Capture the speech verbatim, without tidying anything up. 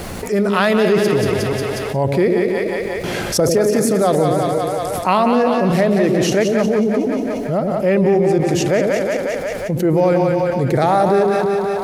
in eine Richtung. Okay? Das heißt, jetzt geht es nur darum, Arme und Hände gestreckt nach unten, ja? Ellenbogen sind gestreckt und wir wollen eine gerade